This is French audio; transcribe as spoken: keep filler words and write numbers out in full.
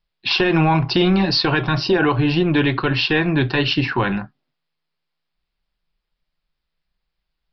Shen Wangting serait ainsi à l'origine de l'école Shen de Tai Chi Chuan.